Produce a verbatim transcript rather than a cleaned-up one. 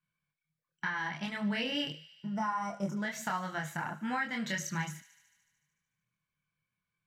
uh, in a way that it lifts all of us up, more than just myself.